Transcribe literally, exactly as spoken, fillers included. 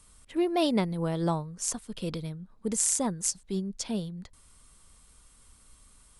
To remain anywhere long suffocated him with a sense of being tamed.